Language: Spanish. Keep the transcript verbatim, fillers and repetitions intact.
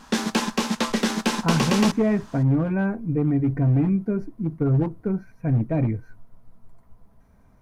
Agencia Española de Medicamentos y Productos Sanitarios.